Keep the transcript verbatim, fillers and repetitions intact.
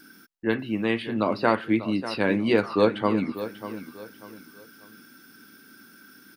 人体内是脑下垂体前叶合成羽。